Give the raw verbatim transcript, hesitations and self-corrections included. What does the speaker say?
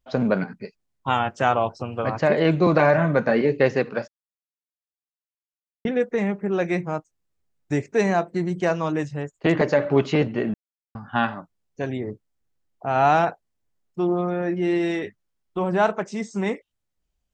Option बना के। हाँ, चार ऑप्शन बना अच्छा, के। एक दो उदाहरण बताइए कैसे प्रश्न। ही लेते हैं फिर लगे हाथ। देखते हैं आपकी भी क्या नॉलेज है। ठीक, अच्छा पूछिए दे- हाँ हाँ। चलिए। आ तो ये दो हज़ार पच्चीस में